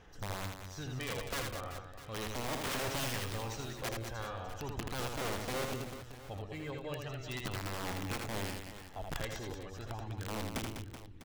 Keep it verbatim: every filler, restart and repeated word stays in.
是没有办法哦，有时候有时候是误差哦，做不到或者说我们运用万象接档呢，我们就可以哦排除我们这方面的问题。